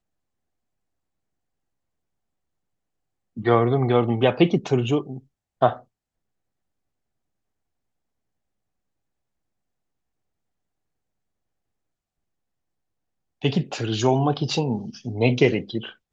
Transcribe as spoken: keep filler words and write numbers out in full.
Gördüm gördüm. Ya peki tırcı... Heh, peki tırcı olmak için ne gerekir?